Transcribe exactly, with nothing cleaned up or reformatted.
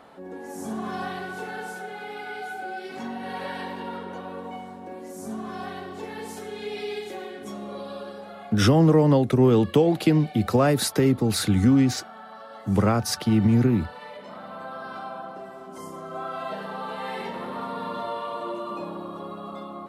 Джон Роналд Руэлл Толкин и Клайв Стейплс Льюис «Братские миры».